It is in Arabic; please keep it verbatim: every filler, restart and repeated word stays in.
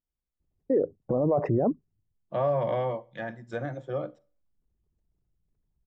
كمان اربع ايام. اه اه، يعني اتزنقنا في الوقت.